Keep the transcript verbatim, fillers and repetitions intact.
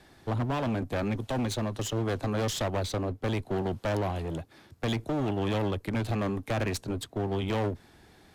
Valmentaja, niin kuin Tommi sanoi tuossa hyvin, että hän on jossain vaiheessa sanonut, että peli kuuluu pelaajille. Peli kuuluu jollekin. Nyt hän on kärjistänyt, että se kuuluu joukkueelle.